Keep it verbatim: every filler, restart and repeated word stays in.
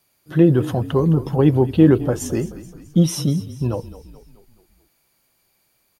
Plaie de fantôme pour évoquer le passé, ici non.